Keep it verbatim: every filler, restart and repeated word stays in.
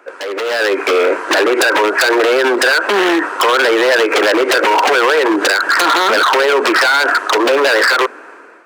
La idea de que la letra con sangre entra, uh-huh. con la idea de que la letra con juego entra. Uh-huh. Y el juego quizás convenga dejarlo